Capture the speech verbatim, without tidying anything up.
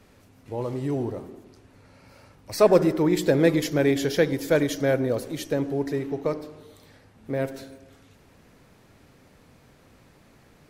valami jóra. A szabadító Isten megismerése segít felismerni az Isten pótlékokat, mert